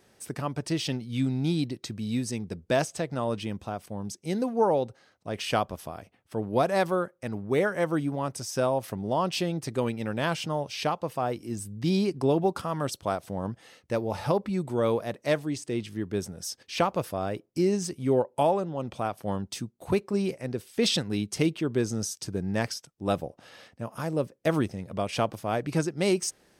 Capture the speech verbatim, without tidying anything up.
It's the competition you need to be using the best technology and platforms in the world like Shopify. For whatever and wherever you want to sell, from launching to going international, Shopify is the global commerce platform that will help you grow at every stage of your business. Shopify is your all-in-one platform to quickly and efficiently take your business to the next level. Now, I love everything about Shopify because it makes